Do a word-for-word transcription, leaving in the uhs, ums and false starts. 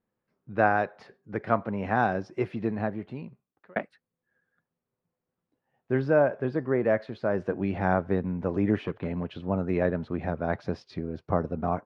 that the company has if you didn't have your team. Correct. There's a there's a great exercise that we have in the leadership game, which is one of the items we have access to as part of the